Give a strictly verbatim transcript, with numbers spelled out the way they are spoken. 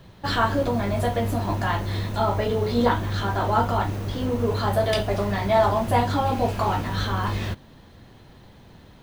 นะคะคือตรงนั้นเนี่ยจะเป็นส่วนของการเอ่อไปดูทีหลังนะคะแต่ว่าก่อนที่ลูกค้าจะเดินไปตรงนั้นเนี่ยเราต้องแจ้งเข้าระบบก่อนนะคะ